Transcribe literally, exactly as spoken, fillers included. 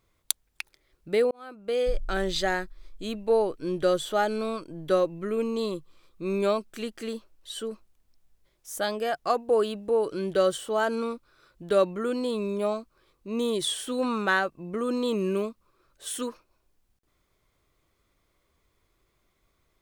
Bewambe anja ibo ndoswanu dobluni nyoklikli su. Sange obo ibo ndoswanu dobluni nyo ni su ma bluni nu su.